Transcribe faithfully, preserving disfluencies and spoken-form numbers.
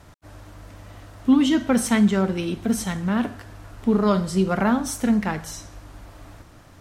Pluja per Sant Jordi i per Sant Marc, porrons i barrals trencats.